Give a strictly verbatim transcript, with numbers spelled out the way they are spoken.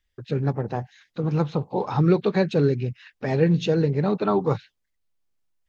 तो चलना पड़ता है। तो मतलब सबको, हम लोग तो खैर चल लेंगे, पेरेंट्स चल लेंगे ना उतना ऊपर?